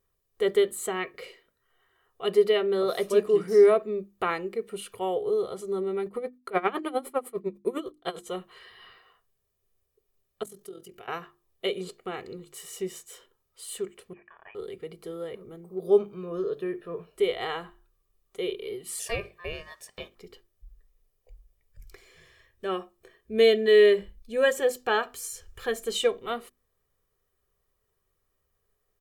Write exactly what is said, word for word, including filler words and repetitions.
da den sank. Og det der med, at de kunne høre dem banke på skroget og sådan noget, men man kunne ikke gøre noget for at få dem ud, altså. Og så døde de bare af iltmangel til sidst. Sult. Jeg ved ikke, hvad de døde af, men... Rum måde at dø på. Det er... Det er så rigtigt. Nå, men uh, U S S Babs præstationer